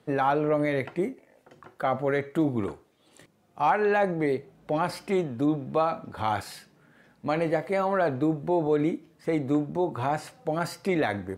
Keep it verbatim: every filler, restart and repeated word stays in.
লাল রঙের একটি কাপড়ের টুকরো, আর লাগবে পাঁচটি দুব্বা ঘাস, মানে যাকে আমরা দুব্বো বলি, সেই দুব্বো ঘাস পাঁচটি লাগবে।